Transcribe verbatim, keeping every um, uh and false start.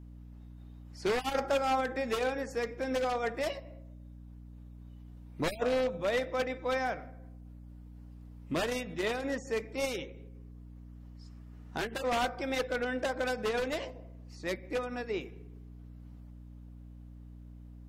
సువార్త కాబట్టి, దేవుని శక్తి ఉంది కాబట్టి వారు భయపడిపోయారు. మరి దేవుని శక్తి అంటే వాక్యం ఎక్కడుంటే అక్కడ దేవుని శక్తి ఉన్నది.